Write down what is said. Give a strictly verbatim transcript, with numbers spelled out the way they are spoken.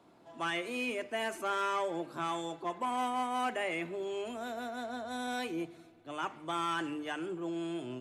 ไปแต่สาวเขาก็บ่ได้หุงเอ้ยกลับบ้านยันรุ่ง